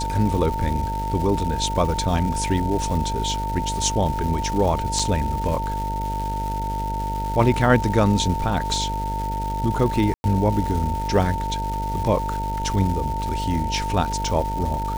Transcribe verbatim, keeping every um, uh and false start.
enveloping the wilderness by the time the three wolf hunters reached the swamp in which Rod had slain the buck. While he carried the guns in packs, Mukoki and Wabigoon dragged the buck between them to the huge flat-top rock.